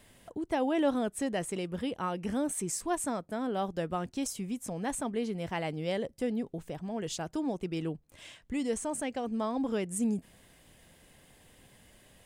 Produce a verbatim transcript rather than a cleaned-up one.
Outaouais-Laurentides a célébré en grand ses soixante ans lors d'un banquet suivi de son assemblée générale annuelle tenue au Fermont-le-Château Montebello. Plus de cent cinquante membres, dignitaires